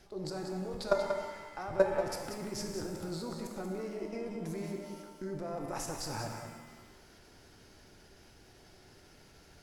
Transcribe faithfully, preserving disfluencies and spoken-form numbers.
Und seine Mutter arbeitet als Babysitterin, versucht die Familie irgendwie über Wasser zu halten.